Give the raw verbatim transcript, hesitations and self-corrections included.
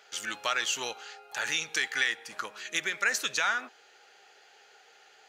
sviluppare il suo talento eclettico e ben presto Gian